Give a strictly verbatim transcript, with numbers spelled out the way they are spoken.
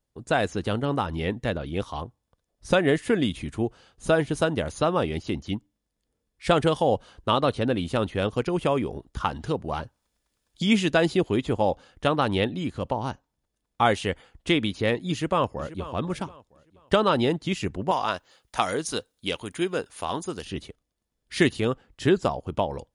再次将张大年带到银行，三人顺利取出三十三点三万元现金。上车后拿到钱的李向全和周小勇忐忑不安，一是担心回去后张大年立刻报案，二是这笔钱一时半会儿也还不上。张大年即使不报案，他儿子也会追问房子的事情，事情迟早会暴露。